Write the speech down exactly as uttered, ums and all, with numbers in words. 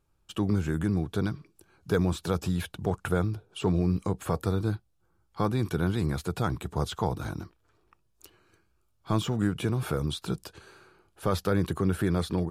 stod med ryggen mot henne, demonstrativt bortvänd som hon uppfattade det, hade inte den ringaste tanke på att skada henne. Han såg ut genom fönstret, fast där inte kunde finnas något